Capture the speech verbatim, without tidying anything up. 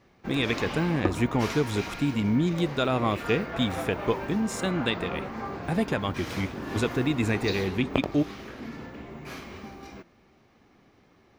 Mais avec le temps, à ce vieux compte-là vous a coûté des milliers de dollars en frais, puis vous ne faites pas une scène d'intérêt. Avec la Banque Q, vous obtenez des intérêts élevés et au